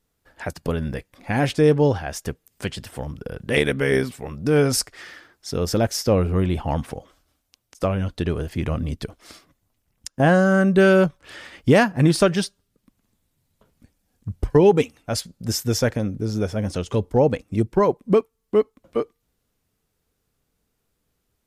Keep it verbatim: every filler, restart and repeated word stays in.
has to put in the hash table, has to fetch it from the database, from disk. So select star is really harmful. Start not to do it if you don't need to. And uh, yeah, and you start just probing. That's this is the second. This is the second step. It's called probing. You probe. Boop, boop, boop.